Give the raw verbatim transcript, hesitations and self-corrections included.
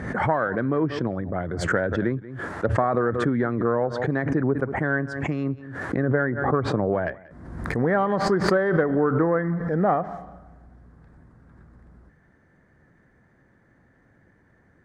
hard emotionally by this tragedy. The father of two young girls connected with the parents' pain in a very personal way. Can we honestly say that we're doing enough